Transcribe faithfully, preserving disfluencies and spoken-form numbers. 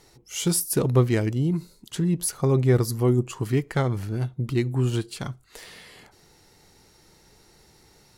wszyscy obawiali, czyli psychologia rozwoju człowieka w biegu życia.